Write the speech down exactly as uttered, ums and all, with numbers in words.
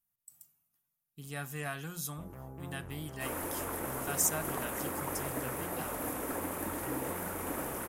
Il y avait à Leuzon une abbaye laïque, vassale de la vicomté de Béarn.